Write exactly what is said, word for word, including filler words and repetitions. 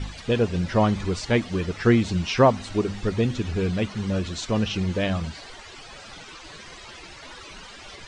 It's better than trying to escape where the trees and shrubs would have prevented her making those astonishing bounds.